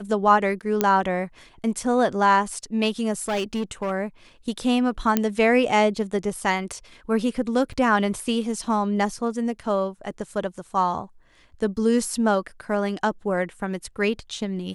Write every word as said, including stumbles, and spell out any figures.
of the water grew louder, until at last, making a slight detour, he came upon the very edge of the descent, where he could look down and see his home nestled in the cove at the foot of the fall, the blue smoke curling upward from its great chimney